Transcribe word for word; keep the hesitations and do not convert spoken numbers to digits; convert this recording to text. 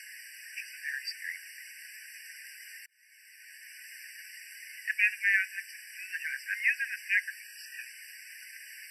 And by the way, I'd like to apologize. I'm using this microphone still.